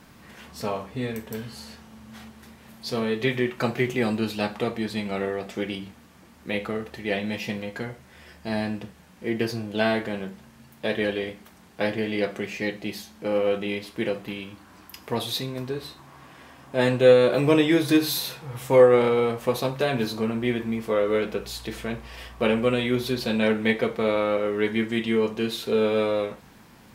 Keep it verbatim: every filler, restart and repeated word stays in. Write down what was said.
So here it is. So I did it completely on this laptop using Aurora three D Maker, three D Animation Maker, and it doesn't lag, and I really I really appreciate this uh, the speed of the processing in this. And uh, I'm gonna use this for uh, for some time. This is gonna be with me forever. That's different, but I'm gonna use this, and I'll make up a review video of this uh,